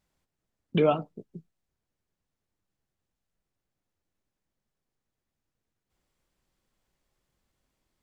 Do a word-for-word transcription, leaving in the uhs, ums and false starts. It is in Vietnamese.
Được.